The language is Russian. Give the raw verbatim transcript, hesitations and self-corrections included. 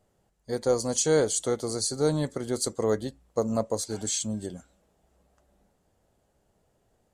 Это означает, что это заседание придется проводить на последующей неделе.